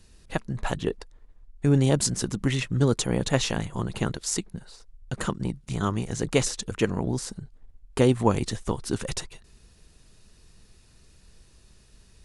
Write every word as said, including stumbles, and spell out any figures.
Captain Paget, who in the absence of the British military attaché on account of sickness, accompanied the army as a guest of General Wilson, gave way to thoughts of etiquette.